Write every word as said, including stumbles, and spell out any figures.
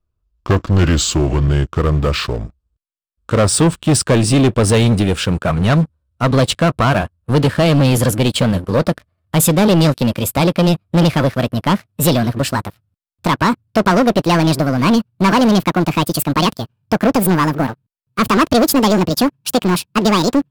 как нарисованные карандашом. Кроссовки скользили по заиндевевшим камням, облачка пара, выдыхаемые из разгоряченных глоток, оседали мелкими кристалликами на меховых воротниках зеленых бушлатов. Тропа то полого петляла между валунами, наваленными в каком-то хаотическом порядке, то круто взмывала в гору. Автомат привычно давил на плечо, штык-нож, отбивая ритм,